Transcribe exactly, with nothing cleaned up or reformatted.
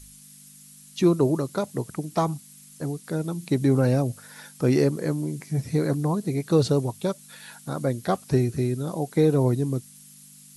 chưa đủ đẳng cấp được trung tâm. Em có nắm kịp điều này không? Tại vì em em theo em nói thì cái cơ sở vật chất à, bằng cấp thì thì nó ok rồi, nhưng mà